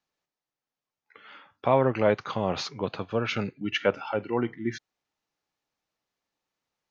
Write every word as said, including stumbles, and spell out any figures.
Powerglide cars got a version which had hydraulic lift.